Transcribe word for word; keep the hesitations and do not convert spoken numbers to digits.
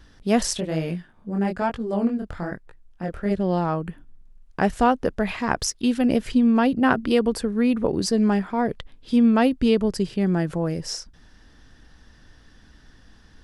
Yesterday, when I got alone in the park, I prayed aloud. I thought that perhaps, even if he might not be able to read what was in my heart, he might be able to hear my voice.